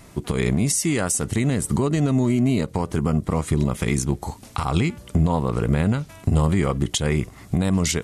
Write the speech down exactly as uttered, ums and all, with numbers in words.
U toj emisiji, a sa trinaest godina mu i nije potreban profil na Facebooku. Ali, nova vremena, novi običaji, ne može